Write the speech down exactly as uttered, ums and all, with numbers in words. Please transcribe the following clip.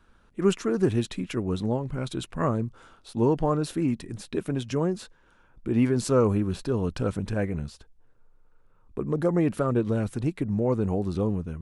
It was true that his teacher was long past his prime, slow upon his feet, and stiff in his joints, but even so he was still a tough antagonist. But Montgomery had found at last that he could more than hold his own with him.